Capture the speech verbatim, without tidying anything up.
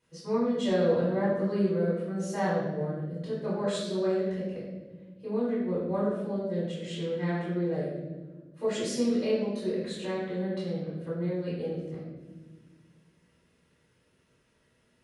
As Mormon Joe unwrapped the lead rope from the saddle horn and took the horses away to picket, he wondered what wonderful adventures she would have to relate, for she seemed able to extract entertainment from nearly anything.